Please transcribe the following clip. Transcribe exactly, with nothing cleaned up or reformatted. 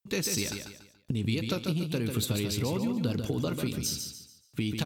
punkt se. Ni vet att ni hittar U F O Sveriges Radio där poddar finns. Vi